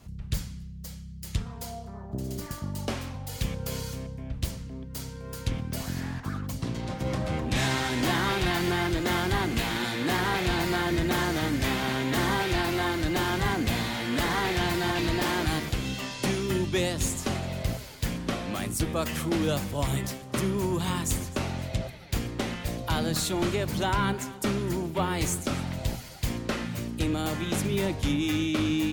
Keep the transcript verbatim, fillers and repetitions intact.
Du bist mein super cooler Freund. Du hast alles schon geplant. Du weißt immer, wie's mir geht.